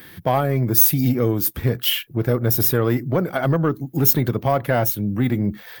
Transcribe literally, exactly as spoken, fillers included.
buying the C E O's pitch without necessarily one. I remember listening to the podcast and reading